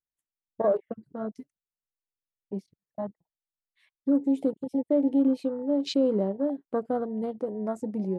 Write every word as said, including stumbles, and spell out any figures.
O ismi zaten, ismi zaten. Yok işte kişisel gelişimde şeylerde bakalım nerede nasıl biliyor.